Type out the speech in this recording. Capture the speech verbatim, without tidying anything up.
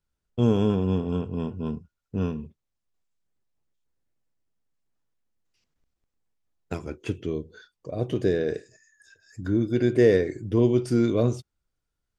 うんうんうんうんうんうん。うん。なんかちょっと、後で Google で動物ワン